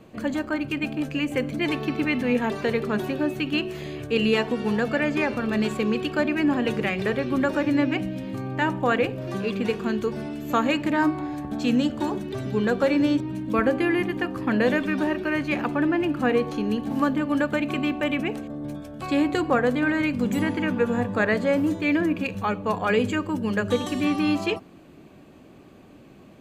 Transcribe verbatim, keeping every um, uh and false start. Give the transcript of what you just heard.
खजा करके देखी से देखिथे दुई हाथ में खसी खसिकी एलिया को गुंड कर आपण मैंने सेमिति करेंगे ना ग्राइंडर रे गुंड करेंगे। तापर ये देखु सौ ग्राम चीनी को गुंड कर बड़ देउल तो खंडर व्यवहार कराए आपण मैंने घरे चीनी को गुंड करके दे पारिबे। जेहेतु बड़ देउल रे गुजराती व्यवहार करा जाएनी तेणु ये अल्प अलैच को गुंड करके दे दीजिए।